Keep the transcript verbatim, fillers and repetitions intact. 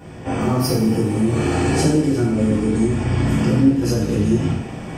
आप सभी के लिए, सभी किसान भाइयों के लिए, अपने फसल के लिए